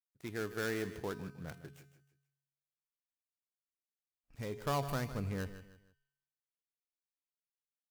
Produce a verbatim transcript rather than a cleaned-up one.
to hear a very important message. Hey, Carl Franklin here.